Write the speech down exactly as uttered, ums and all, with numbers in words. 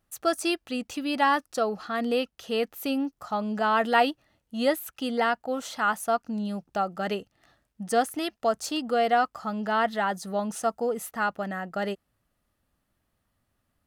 त्यसपछि पृथ्वीराज चौहानले खेतसिंह खङ्गारलाई यस किल्लाको शासक नियुक्त गरे, जसले पछि गएर खङ्गार राजवंशको स्थापना गरे।